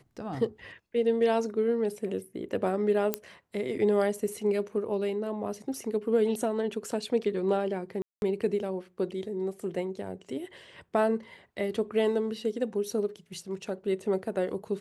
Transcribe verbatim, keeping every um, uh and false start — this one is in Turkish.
Değil mi? Benim biraz gurur meselesiydi. Ben biraz, eee, üniversite Singapur olayından bahsettim. Singapur böyle insanlara çok saçma geliyor. Ne alaka? Hani Amerika değil, Avrupa değil, hani nasıl denk geldi diye. Ben, eee, çok random bir şekilde burs alıp gitmiştim uçak biletime kadar okul